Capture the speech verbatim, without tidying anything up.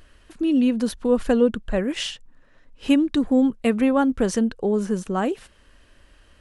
Let me leave this poor fellow to perish, him to whom everyone present owes his life.